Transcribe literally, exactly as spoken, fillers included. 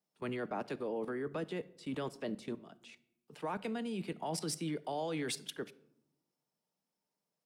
when you're about to go over your budget so you don't spend too much. With Rocket Money, you can also see all your subscriptions.